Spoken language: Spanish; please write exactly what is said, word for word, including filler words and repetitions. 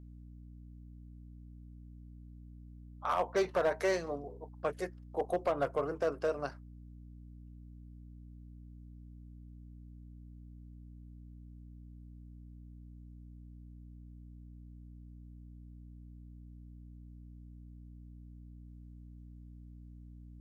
Ah, ok, ¿para qué? ¿Para qué ocupan la corriente alterna?